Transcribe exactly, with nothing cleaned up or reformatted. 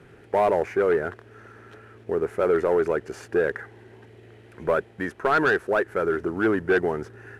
spot I'll show you where the feathers always like to stick. But these primary flight feathers, the really big ones,